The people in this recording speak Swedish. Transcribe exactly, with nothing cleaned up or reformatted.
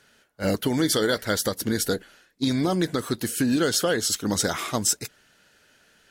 Eh, Tornving sa ju rätt här, statsminister. Innan nittonhundrasjuttiofyra i Sverige så skulle man säga hans